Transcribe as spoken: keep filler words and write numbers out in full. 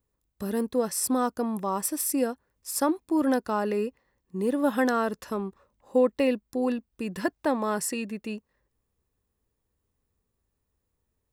परन्तु अस्माकं वासस्य सम्पूर्णकाले निर्वहणार्थं होटेल् पूल् पिधत्तम् आसीदिति।